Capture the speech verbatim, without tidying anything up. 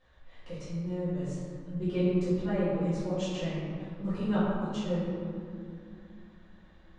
getting nervous and beginning to play with his watch chain, looking up at the churn.